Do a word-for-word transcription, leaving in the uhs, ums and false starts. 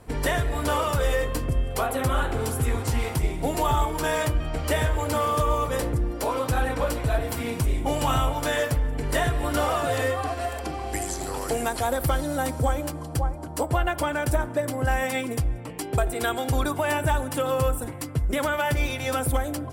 them know it. But the man who still cheating. Umwa ume, them know it. Olo kale boti kale fiti. Umwa ume, them know it. Unga kale fine like wine. Upana kwana tape mulaini. But ina munguru boya za utosa. Ndiye mwavalidi wa swine.